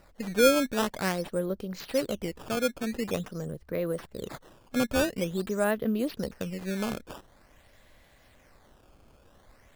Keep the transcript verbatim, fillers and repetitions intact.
His brilliant black eyes were looking straight at the excited country gentleman with grey whiskers, and apparently he derived amusement from his remarks.